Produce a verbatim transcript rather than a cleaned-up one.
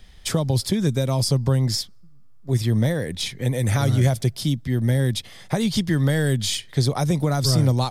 troubles too that that also brings with your marriage and, and how right. you have to keep your marriage. How do you keep your marriage? Because I think what I've right. seen a lot